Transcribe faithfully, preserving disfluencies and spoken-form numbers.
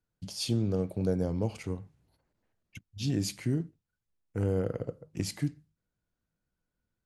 victime d'un condamné à mort, tu vois. Je me dis, est-ce que, euh, est-ce que